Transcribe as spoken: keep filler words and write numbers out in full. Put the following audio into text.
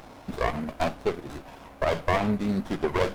activity by binding to the red